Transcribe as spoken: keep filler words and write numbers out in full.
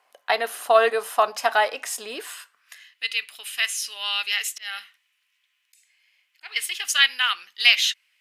eine Folge von Terra X lief mit dem Professor, wie heißt der? Ich komme jetzt nicht auf seinen Namen, Lesch.